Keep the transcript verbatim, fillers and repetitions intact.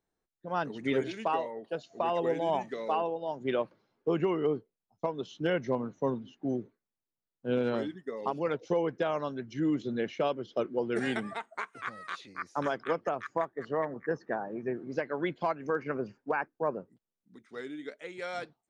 Come on, Vito. Just follow, just follow along. Follow along, Vito. Oh, Joey, I found the snare drum in front of the school. Uh, go. I'm going to throw it down on the Jews in their Shabbos hut while they're eating. Oh, jeez. I'm like, what the fuck is wrong with this guy? He's, a, he's like a retarded version of his whack brother. Which way did he go? Hey, uh,